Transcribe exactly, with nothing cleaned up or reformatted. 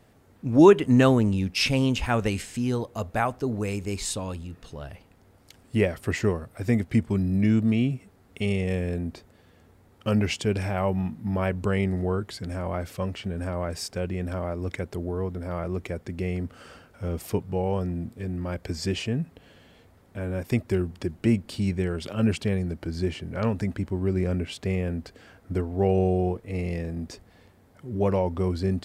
Would knowing you change how they feel about the way they saw you play? Yeah, for sure. I think if people knew me and understood how my brain works and how I function and how I study and how I look at the world and how I look at the game of football and in my position. And I think the the big key there is understanding the position. I don't think people really understand the role and what all goes into